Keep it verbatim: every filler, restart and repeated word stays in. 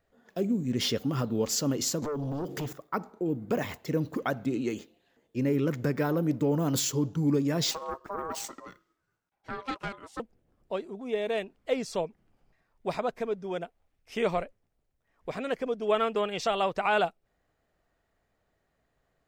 ayuu yiri Sheekh Mahad Warsame isagoo mowqif cad oo barax tiran ku cadeeyay inay la dagaalami doonaan soo duulayaasha ay ugu yeereen aysom waxba kama duwana kii hore waxna kama duwanaan doona insha Allah ta'ala